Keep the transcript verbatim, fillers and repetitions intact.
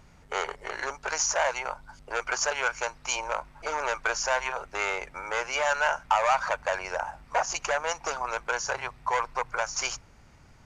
Eh, el empresario, el empresario argentino es un empresario de mediana a baja calidad. Básicamente es un empresario cortoplacista.